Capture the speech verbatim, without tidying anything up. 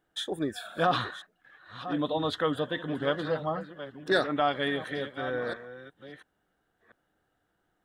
Of niet? Ja. Iemand anders koos dat ik hem moet hebben, zeg maar. Ja. En daar reageert... Uh,